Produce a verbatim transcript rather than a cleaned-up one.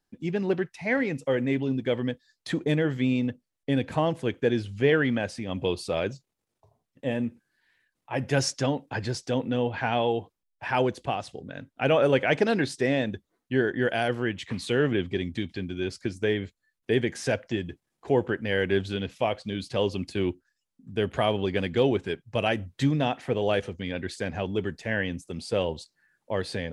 Even libertarians are enabling the government to intervene in a conflict that is very messy on both sides. And I just don't, I just don't know how, how it's possible, man. I don't like, I can understand your, your average conservative getting duped into this because they've, they've accepted corporate narratives. And if Fox News tells them to, they're probably going to go with it. But I do not for the life of me understand how libertarians themselves are saying,